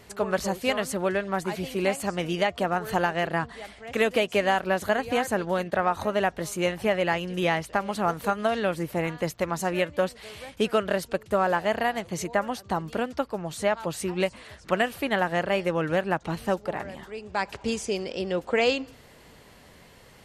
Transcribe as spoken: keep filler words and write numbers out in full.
Las conversaciones se vuelven más difíciles a medida que avanza la guerra. Creo que hay que dar las gracias al buen trabajo de la presidencia de la India. Estamos avanzando en los diferentes temas abiertos y con respecto a la guerra necesitamos tan pronto como sea posible poner fin a la guerra y devolver la paz a Ucrania.